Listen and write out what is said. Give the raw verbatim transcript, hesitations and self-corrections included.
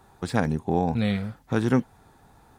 것이 아니고 네. 사실은